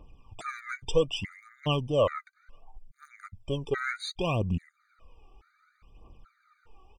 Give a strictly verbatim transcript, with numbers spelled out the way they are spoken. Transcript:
touch you, my God, think I'll stab you.